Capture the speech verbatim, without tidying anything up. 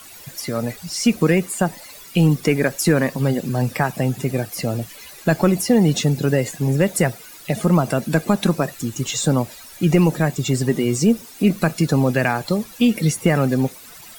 Sicurezza e integrazione, o meglio mancata integrazione. La coalizione di centrodestra in Svezia è formata da quattro partiti. Ci sono i democratici svedesi, il partito moderato, i cristiano-democratici